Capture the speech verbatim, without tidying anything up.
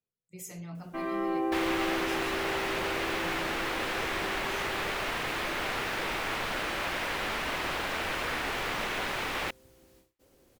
Diseñó campañas electorales.